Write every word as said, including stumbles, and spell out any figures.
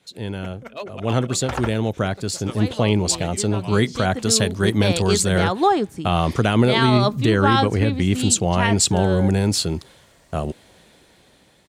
in a, a one hundred percent food animal practice in, in Plain, Wisconsin. A great practice, had great mentors there. Um, predominantly dairy, but we had beef and swine and small ruminants and uh,